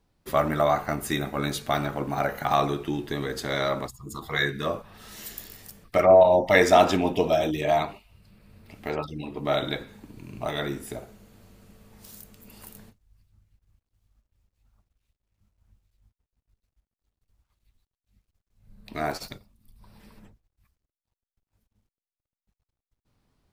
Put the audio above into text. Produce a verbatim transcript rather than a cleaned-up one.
farmi la vacanzina, quella in Spagna col mare caldo e tutto, invece è abbastanza freddo. Però paesaggi molto belli, eh. Paesaggi molto belli, la Galizia. Eh sì.